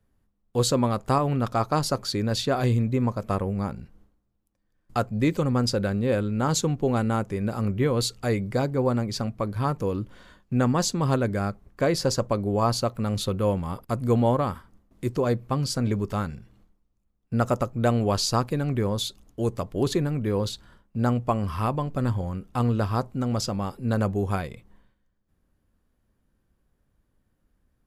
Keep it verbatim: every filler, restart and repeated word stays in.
o sa mga taong nakakasaksi na siya ay hindi makatarungan. At dito naman sa Daniel, nasumpungan natin na ang Diyos ay gagawa ng isang paghatol na mas mahalaga kaysa sa pagwasak ng Sodoma at Gomora. Ito ay pangsanlibutan. Nakatakdang wasakin ng Diyos o tapusin ng Diyos ng panghabang panahon ang lahat ng masama na nabuhay.